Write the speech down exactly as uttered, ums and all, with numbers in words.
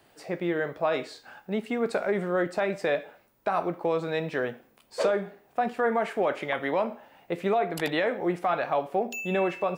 It's heavier in place, and if you were to over rotate it, that would cause an injury. So thank you very much for watching, everyone. If you liked the video or you found it helpful, you know which button